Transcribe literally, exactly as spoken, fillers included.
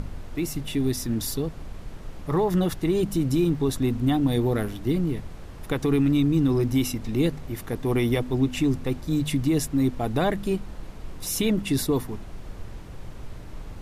тысяча восемьсот, ровно в третий день после дня моего рождения, в который мне минуло десять лет и в который я получил такие чудесные подарки, в семь часов утра.